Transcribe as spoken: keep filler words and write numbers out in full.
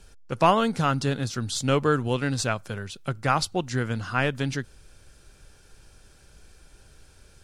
The following content is from Snowbird Wilderness Outfitters, a gospel-driven high-adventure